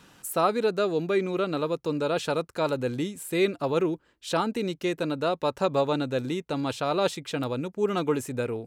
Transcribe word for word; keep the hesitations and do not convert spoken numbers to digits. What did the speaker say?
ಸಾವಿರದ ಒಂಬೈನೂರ ನಲವತ್ತೊಂದರ ಶರತ್ಕಾಲದಲ್ಲಿ ಸೇನ್ ಅವರು ಶಾಂತಿನಿಕೇತನದ ಪಥ ಭವನದಲ್ಲಿ ತಮ್ಮ ಶಾಲಾ ಶಿಕ್ಷಣವನ್ನು ಪೂರ್ಣಗೊಳಿಸಿದರು.